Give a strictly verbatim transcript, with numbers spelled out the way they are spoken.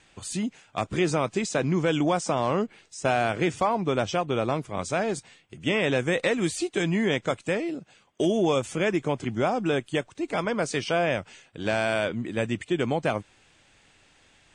a présenté sa nouvelle loi cent un, sa réforme de la Charte de la langue française, eh bien, elle avait, elle aussi, tenu un cocktail aux frais des contribuables qui a coûté quand même assez cher. La, la députée de Montarville